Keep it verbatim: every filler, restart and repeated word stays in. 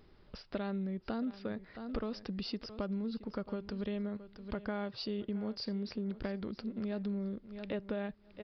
странные танцы, просто беситься под музыку какое-то время, пока все эмоции и мысли не пройдут. Я думаю, это